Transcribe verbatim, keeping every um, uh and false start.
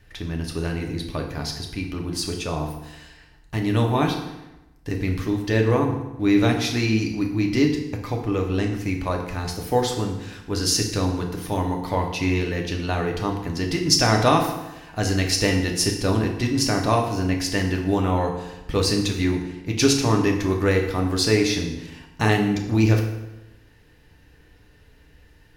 two minutes with any of these podcasts because people will switch off. And you know what? They've been proved dead wrong. We've actually, we, we did a couple of lengthy podcasts. The first one was a sit down with the former Cork G A A legend Larry Tompkins. It didn't start off as an extended sit down. It didn't start off as an extended one hour plus interview. It just turned into a great conversation. And we have